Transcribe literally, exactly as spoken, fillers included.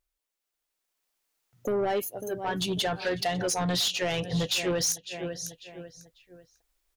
The life of the bungee jumper dangles on a string in the truest, truest, truest, truest.